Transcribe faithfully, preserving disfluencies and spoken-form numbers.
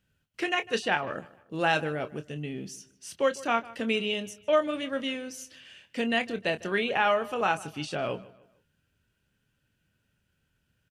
Connect the Shower. Lather up with the news, sports talk, comedians, or movie reviews. Connect with that three-hour philosophy show.